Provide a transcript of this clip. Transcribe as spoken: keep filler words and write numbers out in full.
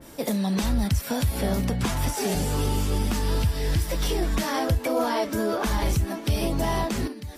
In my mind, let's fulfill the prophecy. Who's the cute guy with the wide blue eyes and the big bad?